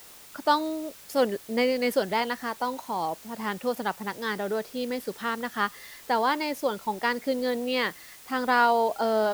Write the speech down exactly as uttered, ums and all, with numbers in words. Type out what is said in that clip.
ก็ต้อง ส่วน ใน ในส่วนแรกนะคะ ต้องขอประทานโทษสำหรับพนักงานเราด้วยที่ไม่สุภาพนะคะ แต่ว่าในส่วนของการคืนเงินเนี่ย ทางเรา เอ่อ